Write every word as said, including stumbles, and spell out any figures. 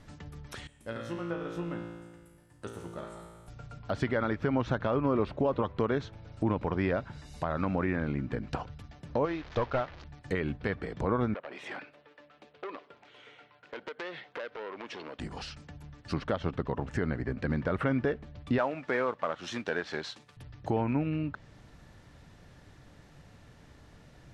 El resumen del resumen, esto es un carajo. Así que analicemos a cada uno de los cuatro actores, uno por día, para no morir en el intento. Hoy toca el Pepe, por orden de aparición. uno. El Pepe cae por muchos motivos. Sus casos de corrupción evidentemente al frente, y aún peor para sus intereses, con un